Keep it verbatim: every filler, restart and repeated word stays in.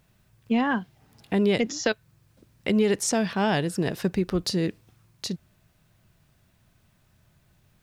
Yeah. And yet it's so and yet it's so hard, isn't it, for people to